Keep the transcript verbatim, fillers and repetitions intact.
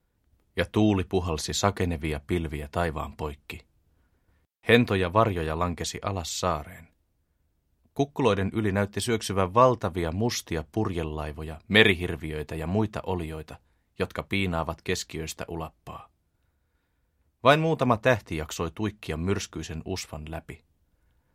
ja tuuli puhalsi sakenevia pilviä taivaan poikki. Hentoja varjoja lankesi alas saareen. Kukkuloiden yli näytti syöksyvän valtavia mustia purjelaivoja, merihirviöitä ja muita olioita, jotka piinaavat keskiöistä ulappaa. Vain muutama tähti jaksoi tuikkia myrskyisen usvan läpi.